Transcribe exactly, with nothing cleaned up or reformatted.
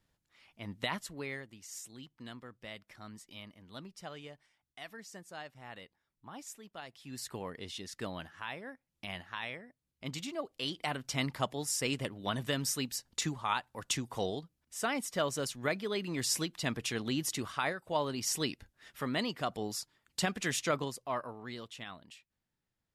And that's where the Sleep Number bed comes in. And let me tell you, ever since I've had it, my Sleep I Q score is just going higher and higher. And did you know eight out of ten couples say that one of them sleeps too hot or too cold? Science tells us regulating your sleep temperature leads to higher quality sleep. For many couples, temperature struggles are a real challenge.